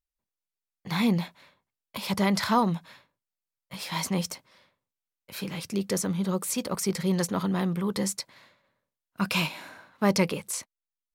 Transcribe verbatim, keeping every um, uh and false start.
Nein, ich hatte einen Traum. Ich weiß nicht. Vielleicht liegt es am Hydroxidoxytrin, das noch in meinem Blut ist. Okay, weiter geht's.